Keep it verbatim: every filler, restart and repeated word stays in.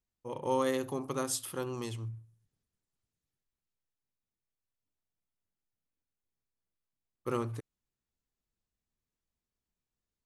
Ou, ou é com pedaços de frango mesmo? Pronto.